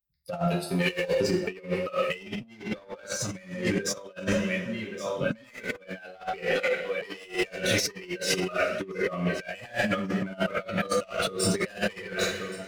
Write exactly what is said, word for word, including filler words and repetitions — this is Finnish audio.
Tämä on tietysti neljä vuotta sitten jo, mutta ei niin kaukaisessa menneisyydessä ole niin ole meneekö enää läpi, ei jäädä selitä sulla juurikaan mitään. Eihän ole nimenomaan rakennusta, se on se käteen,